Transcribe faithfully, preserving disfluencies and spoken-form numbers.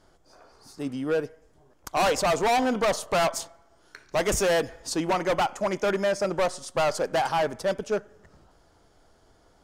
Stevie, you ready? All right, so I was wrong on the Brussels sprouts. Like I said, so you want to go about twenty, thirty minutes on the Brussels sprouts at that high of a temperature.